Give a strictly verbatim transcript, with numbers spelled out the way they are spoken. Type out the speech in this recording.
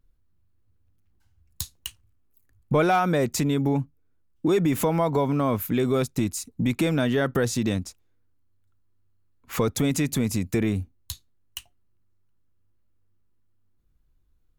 Bola Ahmed Tinubu, wey be former governor of Lagos State, became Nigeria president for twenty twenty-three.